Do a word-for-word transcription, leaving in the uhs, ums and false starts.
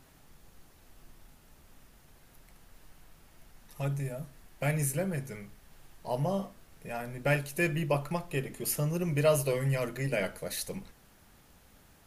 Hadi ya. Ben izlemedim. Ama yani belki de bir bakmak gerekiyor. Sanırım biraz da ön yargıyla yaklaştım.